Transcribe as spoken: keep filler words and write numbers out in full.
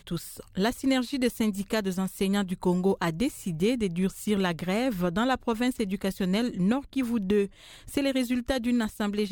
tous. La synergie des syndicats des enseignants du Congo a décidé de durcir la grève dans la province éducationnelle Nord Kivu deux. C'est le résultat d'une assemblée